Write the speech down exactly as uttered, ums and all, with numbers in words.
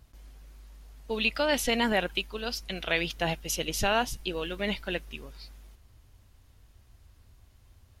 Publicó decenas de artículos en revistas especializadas y volúmenes colectivos.